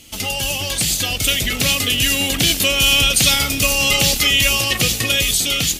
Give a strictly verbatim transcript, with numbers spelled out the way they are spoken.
I'll take you around the universe and all the other places.